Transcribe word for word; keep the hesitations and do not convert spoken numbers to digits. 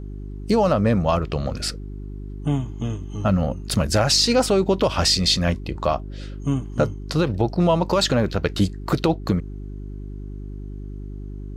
ような面もあると思うんです。うんうんうん、あの、つまり雑誌がそういうことを発信しないっていうか、うんうん、例えば僕もあんま詳しくないけど、例えば TikTok